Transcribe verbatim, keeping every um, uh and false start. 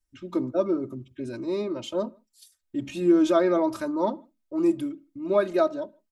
tout comme d'hab, euh, comme toutes les années, machin. Et puis, euh, j'arrive à l'entraînement, on est deux, moi et le gardien.